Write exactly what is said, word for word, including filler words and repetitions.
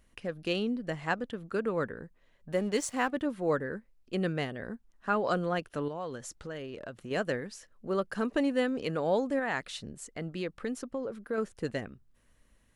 have gained the habit of good order, then this habit of order, in a manner, how unlike the lawless play of the others, will accompany them in all their actions and be a principle of growth to them.